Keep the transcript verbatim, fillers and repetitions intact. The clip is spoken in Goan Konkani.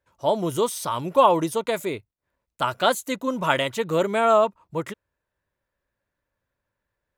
हो म्हजो सामको आवडीचो कॅफे, ताकाच तेंकून भाड्याचें घर मेळप म्हटल्यार